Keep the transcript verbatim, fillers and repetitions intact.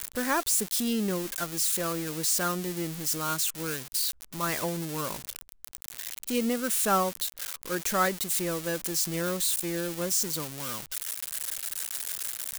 Perhaps the keynote of his failure was sounded in his last words, "my own world." He had never felt or tried to feel that this narrow sphere was his own world.